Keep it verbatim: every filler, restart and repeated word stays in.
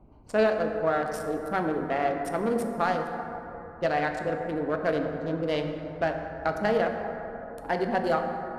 So I got like four hours sleep, so I'm really bad. So I'm really surprised that I actually got a pretty good workout in the gym today. But I'll tell you, I did have the